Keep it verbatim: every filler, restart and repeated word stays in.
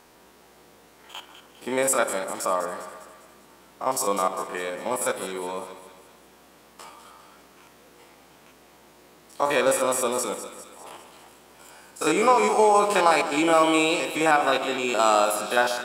Give me a second, I'm sorry. I'm so not prepared. One second, you will. Okay, listen, listen, listen. So you know you all can like email me if you have like any uh, suggestions.